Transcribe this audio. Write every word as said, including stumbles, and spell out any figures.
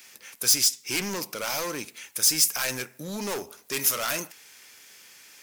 Das ist himmeltraurig. Das ist einer UNO, den Vereinten